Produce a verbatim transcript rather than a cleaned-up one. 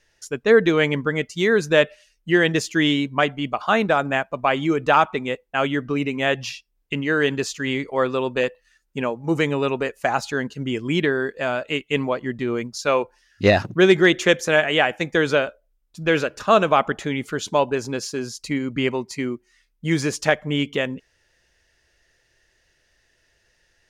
that they're doing and bring it to yours that your industry might be behind on that, but by you adopting it, now you're bleeding edge in your industry or a little bit, you know, moving a little bit faster and can be a leader uh, in what you're doing. So yeah, really great trips. And I, yeah, I think there's a, there's a ton of opportunity for small businesses to be able to use this technique. And